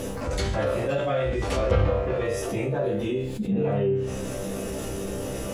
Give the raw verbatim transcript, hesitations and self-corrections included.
I think that might be part of the best thing that I did in life.